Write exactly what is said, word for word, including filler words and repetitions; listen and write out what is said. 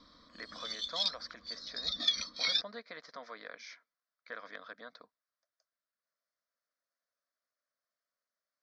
Les premiers temps, lorsqu'elle questionnait, on répondait qu'elle était en voyage, qu'elle reviendrait bientôt.